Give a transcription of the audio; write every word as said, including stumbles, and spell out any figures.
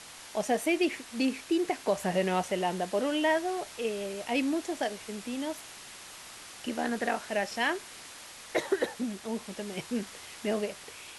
O sea, sé dif- distintas cosas de Nueva Zelanda. Por un lado, eh, hay muchos argentinos que van a trabajar allá. Uy, justo me, me ahogué.